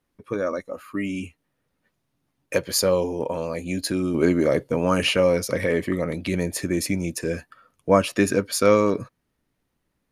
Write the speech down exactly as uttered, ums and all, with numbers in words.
put out like a free episode on like YouTube. It'd be like the one show. It's like, hey, if you're gonna get into this, you need to watch this episode.